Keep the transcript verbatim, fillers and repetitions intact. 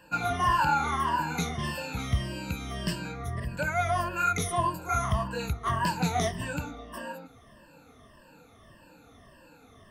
And girl, I'm so proud that I have you.